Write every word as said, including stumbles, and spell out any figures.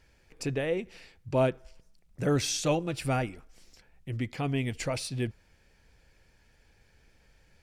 today, but there's so much value in becoming a trusted